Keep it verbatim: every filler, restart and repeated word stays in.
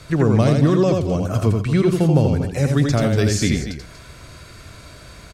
You remind your loved one of a beautiful moment every time they see it.